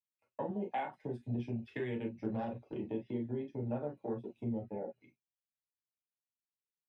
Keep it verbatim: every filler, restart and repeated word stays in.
Only after his condition deteriorated dramatically did he agree to another course of chemotherapy.